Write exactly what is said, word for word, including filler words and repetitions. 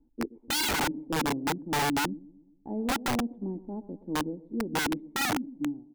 It's fine, said Anne, calmly. I wrote that to my papa told us you had never seen snow.